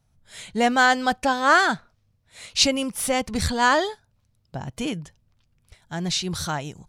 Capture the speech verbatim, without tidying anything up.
למען מטרה שנמצאת בכלל בעתיד. אנשים חיו